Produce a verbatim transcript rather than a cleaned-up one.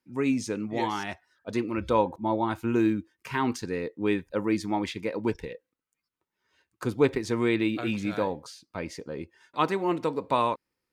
reason why yes. I didn't want a dog, my wife Lou countered it with a reason why we should get a Whippet. Because Whippets are really okay. easy dogs, basically. I didn't want a dog that barked.